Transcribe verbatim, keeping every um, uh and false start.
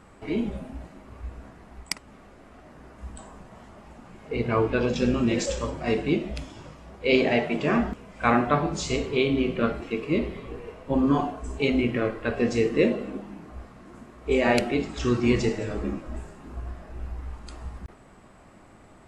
এই রাউটারের জন্য next hop IP, এই আইপিটা কারণটা হচ্ছে এই নেটওয়ার্ক থেকে অন্য এই নেটওয়ার্কটাতে যেতে এই আইপির থ্রু দিয়ে যেতে হবে।